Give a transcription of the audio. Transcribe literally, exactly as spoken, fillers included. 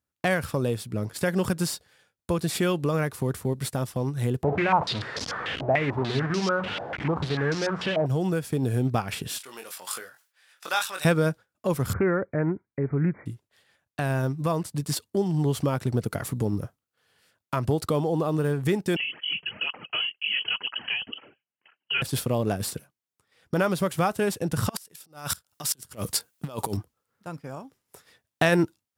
erg van levensbelang. Sterker nog, het is potentieel belangrijk voor het voortbestaan van hele populaties. Bijen vinden hun bloemen, muggen vinden hun mensen en honden vinden hun baasjes door middel van geur. Vandaag gaan we het hebben over geur en evolutie. Uh, want dit is onlosmakelijk met elkaar verbonden. Aan bod komen onder andere windtunnels. Dus vooral luisteren. Mijn naam is Max Waterhuis en te gast is vandaag Astrid Groot. Welkom. Dank u wel. En